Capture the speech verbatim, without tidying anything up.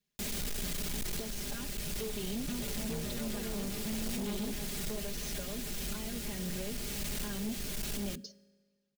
Dosbarth un, Morton Fawr, ni, o'r ysgol, ail canrif, am, nid.